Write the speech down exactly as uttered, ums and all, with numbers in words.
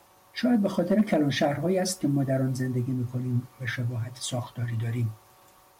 شاید به خاطر کلانشهرهایی است که ما در آن زندگی میکنیم و شباهت ساختاری داریم.